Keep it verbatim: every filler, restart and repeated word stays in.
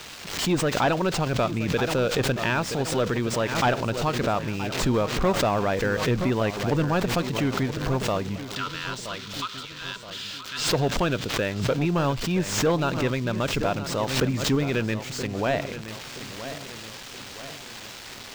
he's like, I don't want to talk about me, but if a if an asshole celebrity was like, I don't want to talk about me to a profile writer, it'd be like, well, then why the fuck did you agree to the profile, you dumbass? Like, fuck you. It's the whole point of the thing. But meanwhile, he's still not giving them much about himself, but he's doing it in an interesting way.